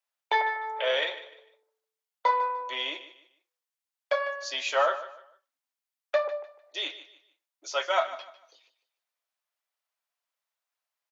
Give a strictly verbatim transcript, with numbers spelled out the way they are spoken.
A, B, C sharp, D. Just like that.